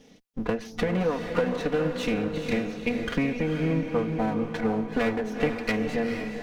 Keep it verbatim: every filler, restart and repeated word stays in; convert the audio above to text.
The study of cultural change is increasingly performed through pleiadic engines